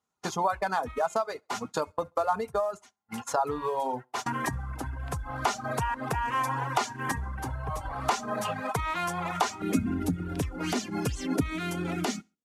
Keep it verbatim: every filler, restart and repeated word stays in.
se suba al canal, ya sabe, mucho fútbol amigos, un saludo.